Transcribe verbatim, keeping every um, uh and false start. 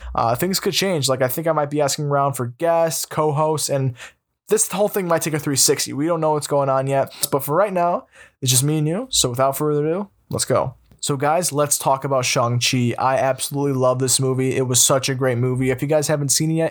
uh, things could change. Like, I think I might be asking around for guests, co-hosts, and this whole thing might take a three sixty. We don't know what's going on yet. But for right now, it's just me and you. So without further ado, let's go. So guys, let's talk about Shang-Chi. I absolutely love this movie. It was such a great movie. If you guys haven't seen it yet,